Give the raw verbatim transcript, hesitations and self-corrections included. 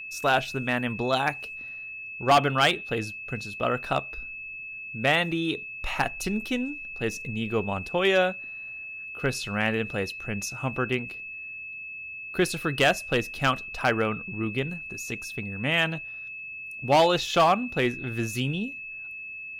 slash The Man in Black. Robin Wright plays Princess Buttercup. Mandy Patinkin plays Inigo Montoya. Chris Sarandon plays Prince Humperdinck. Christopher Guest plays Count Tyrone Rugen, the Six-Finger Man. Wallace Shawn plays Vizzini.